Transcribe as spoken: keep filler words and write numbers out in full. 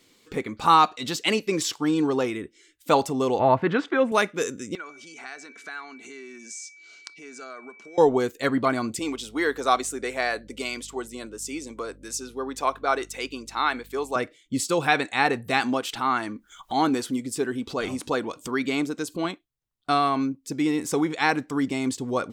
pick and pop, and just anything screen related felt a little off. It just feels like the, the you know, he hasn't found his his uh, rapport with everybody on the team, which is weird because obviously they had the games towards the end of the season, but this is where we talk about it taking time. It feels like you still haven't added that much time on this when you consider he played, he's played what, three games at this point? Um, to be, so we've added three games to what